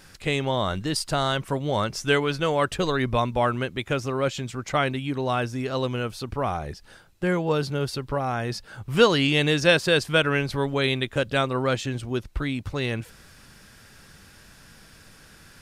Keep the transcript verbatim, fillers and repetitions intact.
came on. This time, for once, there was no artillery bombardment because the Russians were trying to utilize the element of surprise. There was no surprise. Vili and his S S veterans were waiting to cut down the Russians with pre-planned